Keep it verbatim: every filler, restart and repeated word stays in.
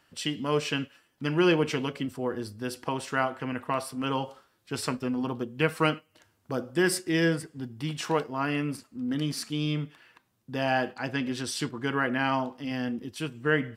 cheat motion. And then really what you're looking for is this post route coming across the middle, just something a little bit different. But this is the Detroit Lions mini scheme that I think is just super good right now. And it's just very